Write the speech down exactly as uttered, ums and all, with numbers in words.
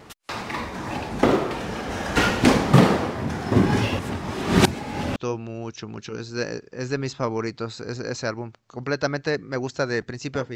Mucho, mucho. Es de, es de mis favoritos ese, ese álbum. Completamente me gusta de principio a fin.